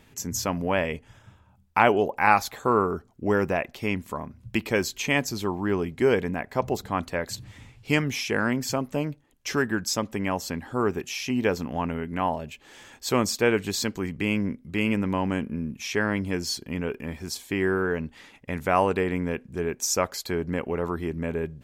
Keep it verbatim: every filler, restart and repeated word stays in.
in some way, I will ask her where that came from, because chances are really good in that couples context, him sharing something triggered something else in her that she doesn't want to acknowledge. So instead of just simply being being in the moment and sharing his you know his fear and and validating that that it sucks to admit whatever he admitted,